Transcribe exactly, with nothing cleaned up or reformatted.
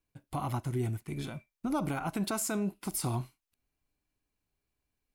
poawatarujemy w tej grze. No dobra, a tymczasem to co?